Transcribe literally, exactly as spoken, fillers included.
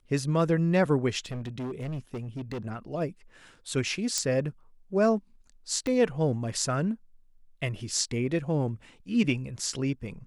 His mother never wished him to do anything he did not like, so she said, "Well, stay at home, my son." And he stayed at home, eating and sleeping.